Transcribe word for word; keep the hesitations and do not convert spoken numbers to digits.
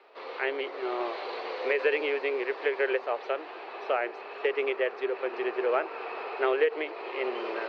I'm uh, measuring using reflectorless option, so I'm setting it at zero point zero zero one. Now let me in uh,